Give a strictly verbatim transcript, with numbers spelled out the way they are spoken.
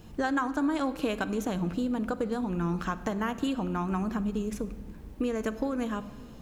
แล้วน้องจะไม่โอเคกับนิสัยของพี่มันก็เป็นเรื่องของน้องครับแต่หน้าที่ของน้องน้องต้องทำให้ดีที่สุดมีอะไรจะพูดไหมครับ